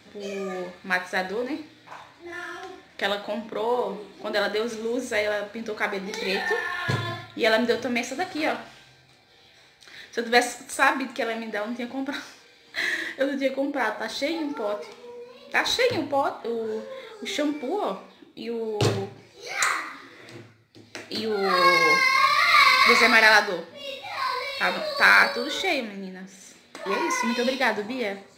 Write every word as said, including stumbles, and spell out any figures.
o matizador, né? Que ela comprou, quando ela deu as luzes, aí ela pintou o cabelo de preto. E ela me deu também essa daqui, ó. Se eu tivesse sabido que ela ia me dar, eu não tinha comprado. Eu não tinha comprado, tá cheio um pote. Tá cheio um pote, o, o shampoo, ó. E o... E o... desamarelador. Tá, tá tudo cheio, meninas. E é isso, muito obrigada, Bia.